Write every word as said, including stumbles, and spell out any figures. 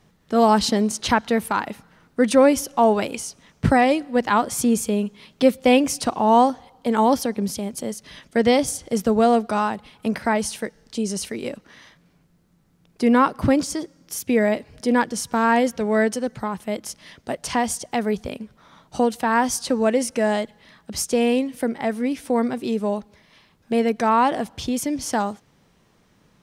Colossians chapter five. Rejoice always. Pray without ceasing. Give thanks to all in all circumstances, for this is the will of God in Christ for Jesus for you. Do not quench the spirit. Do not despise the words of the prophets, but test everything. Hold fast to what is good. Abstain from every form of evil. May the God of peace himself